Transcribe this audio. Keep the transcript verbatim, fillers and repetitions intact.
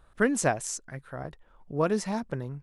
"Princess," I cried, "what is happening?"